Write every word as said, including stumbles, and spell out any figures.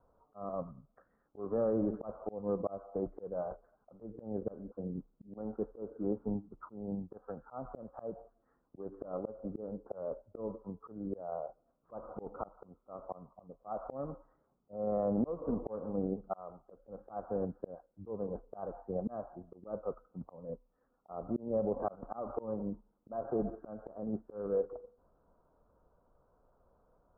um, were very flexible and robust. They could, uh, a big thing is that you can link associations between different content types, which uh, lets you get into build some pretty uh, flexible custom stuff on, on the platform. And most importantly, um, that's going to factor into building a static C M S is the webhooks component. Uh, being able to have an outgoing message sent to any service